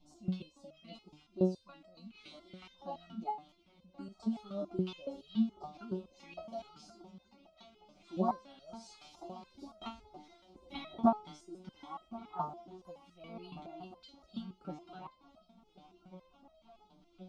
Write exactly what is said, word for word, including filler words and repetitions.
in case anybody was wondering. Um, yeah, beautiful bouquet. Three of those. Four of those. And this is the top of a very bright pink with black.